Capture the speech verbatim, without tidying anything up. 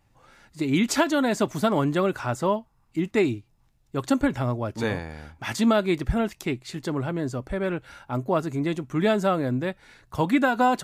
이제 일 차전에서 부산 원정을 가서 일 대 이 역전패를 당하고 왔죠. 네. 마지막에 이제 페널티킥 실점을 하면서 패배를 안고 와서 굉장히 좀 불리한 상황이었는데 거기다가